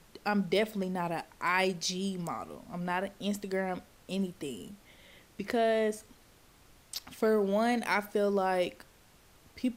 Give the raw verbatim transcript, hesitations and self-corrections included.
I'm definitely not an I G model. I'm not an Instagram anything. Because for one, I feel like people